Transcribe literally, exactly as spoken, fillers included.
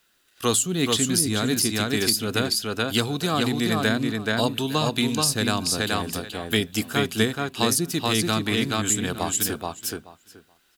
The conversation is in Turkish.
Resul-i Ekrem'i ziyaret ettikleri sırada, sırada Yahudi alimlerinden Abdullah, Abdullah bin Selam da geldi ve dikkatle Hazreti Peygamber'in yüzüne baktı.